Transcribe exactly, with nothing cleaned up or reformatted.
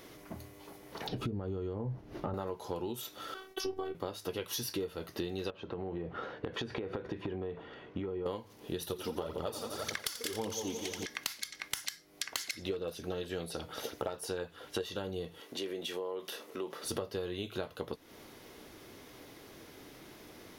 Firma Jojo, analog Horus, True Bypass, tak jak wszystkie efekty, nie zawsze to mówię, jak wszystkie efekty firmy Jojo, jest to True Bypass. Łącznik, dioda sygnalizująca pracę, zasilanie dziewięć wolt lub z baterii, klapka pod...